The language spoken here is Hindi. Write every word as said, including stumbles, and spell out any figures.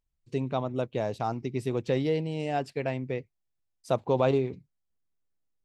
थिंग का मतलब क्या है, शांति किसी को चाहिए ही नहीं है आज के टाइम पे। सबको भाई